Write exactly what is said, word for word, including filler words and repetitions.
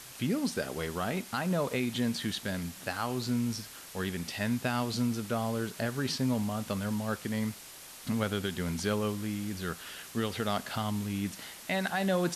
feels that way, right? I know agents who spend thousands or even ten thousands of dollars every single month on their marketing, whether they're doing Zillow leads or Realtor dot com leads. And I know it's